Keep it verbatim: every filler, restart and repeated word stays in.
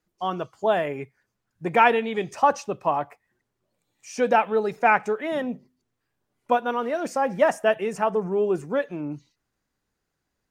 on the play. The guy didn't even touch the puck. Should that really factor in? But then on the other side, yes, that is how the rule is written.